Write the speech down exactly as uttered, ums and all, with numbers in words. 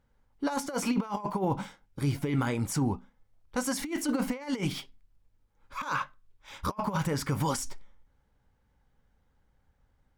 »Lass das lieber, Rocco«, rief Wilma ihm zu. »Das ist viel zu gefährlich.« Ha! Rocco hatte es gewusst.